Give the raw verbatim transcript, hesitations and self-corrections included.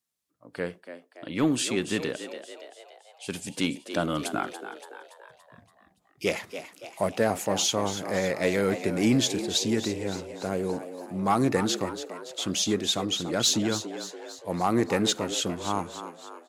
Okay? Når Jon siger det der, så er det fordi, der er noget om snak. Ja, og derfor så er jeg jo ikke den eneste, der siger det her. Der er jo mange danskere, som siger det samme, som jeg siger, og mange danskere, som har